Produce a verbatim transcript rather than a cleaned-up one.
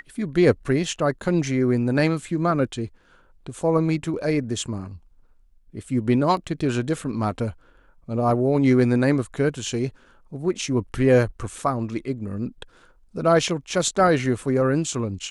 If you be a priest, I conjure you in the name of humanity to follow me to aid this man. If you be not, it is a different matter, and I warn you in the name of courtesy, of which you appear profoundly ignorant, that I shall chastise you for your insolence.